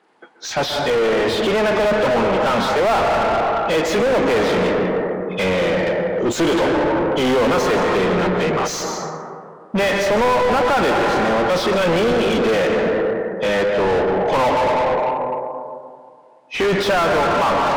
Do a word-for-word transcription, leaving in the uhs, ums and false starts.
さし、えー、しきれなくなったものに関しては、えー、次のページに、えー、移るというような設定になっています。で、その中でですね、私が任意で、えっと、このフューチャードマー